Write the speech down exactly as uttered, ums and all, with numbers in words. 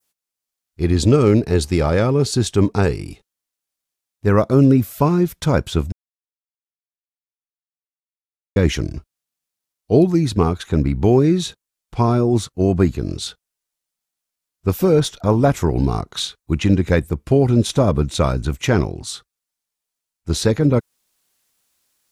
It is known as the Ayala System A. There are only five types of navigation. All these marks can be buoys, piles or beacons. The first are lateral marks, which indicate the port and starboard sides of channels. The second are